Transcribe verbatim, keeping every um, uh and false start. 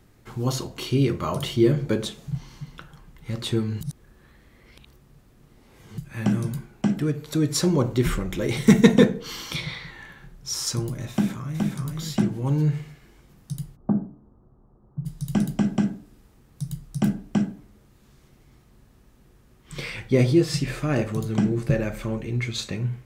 was okay about here, but he had to, I don't know, do it do it somewhat differently. So F five, C one. Yeah, here C five was a move that I found interesting.